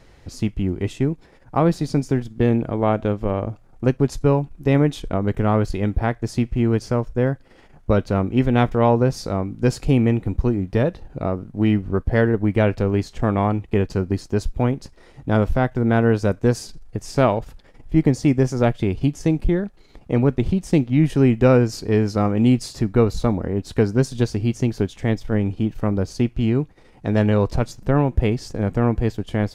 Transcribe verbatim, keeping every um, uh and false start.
a C P U issue. Obviously, since there's been a lot of uh, liquid spill damage, um, it can obviously impact the C P U itself there. But um, even after all this, um, this came in completely dead. Uh, we repaired it. We got it to at least turn on, get it to at least this point. Now the fact of the matter is that this itself, if you can see, this is actually a heatsink here. And what the heatsink usually does is um, it needs to go somewhere. It's because this is just a heatsink, so it's transferring heat from the C P U, and then it will touch the thermal paste, and the thermal paste will transfer